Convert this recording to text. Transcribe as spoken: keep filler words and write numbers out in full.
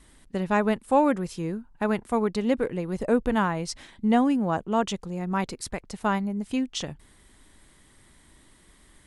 That if I went forward with you, I went forward deliberately with open eyes, knowing what, logically, I might expect to find in the future.